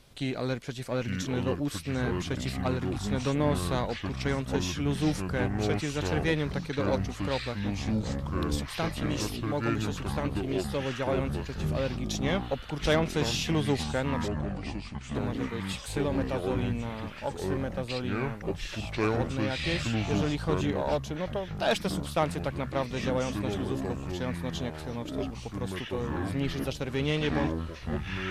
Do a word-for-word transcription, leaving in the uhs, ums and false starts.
aller, przeciwalergiczne do ustne, przeciwalergiczne do nosa, obkurczające śluzówkę, przeciwzaczerwieniom takie do oczu w kroplach. Substancje miejsc, mogą być to substancje miejscowo działające przeciwalergicznie, obkurczające śluzówkę, na przykład to może być ksylometazolina, oksymetazolina, wodne jakieś. Jeżeli chodzi o oczy, no to też te substancje tak naprawdę działające na śluzówkę, obkurczające naczynia krwionośne, żeby po prostu to zmniejszyć zaczerwienienie, bądź